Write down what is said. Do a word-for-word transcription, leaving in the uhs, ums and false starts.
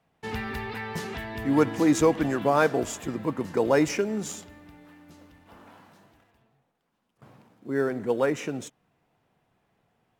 You would please open your Bibles to the book of Galatians. We are in Galatians